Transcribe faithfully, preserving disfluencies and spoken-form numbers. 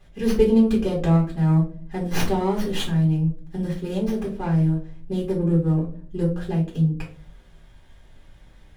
It was beginning to get dark now, and the stars were shining, and the flames of the fire made the river look like ink.